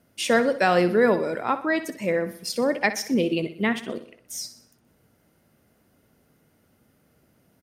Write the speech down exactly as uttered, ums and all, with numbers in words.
Charlotte Valley Railroad operates a pair of restored ex-Canadian National units.